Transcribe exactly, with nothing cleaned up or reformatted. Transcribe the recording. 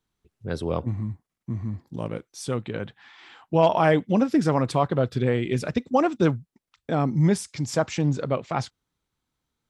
as well. Mm-hmm. Mm-hmm. Love it. So good. Well, I, one of the things I want to talk about today is I think one of the um, misconceptions about fast